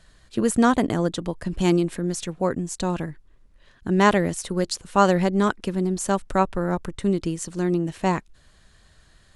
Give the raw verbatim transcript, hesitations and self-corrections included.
She was not an eligible companion for Mister Wharton's daughter, a matter as to which the father had not given himself proper opportunities of learning the fact.